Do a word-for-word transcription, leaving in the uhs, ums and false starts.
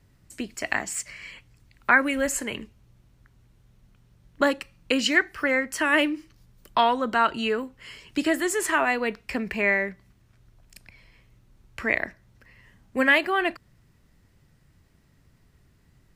speak to us. Are we listening? Like, is your prayer time all about you? Because this is how I would compare prayer. When I go on a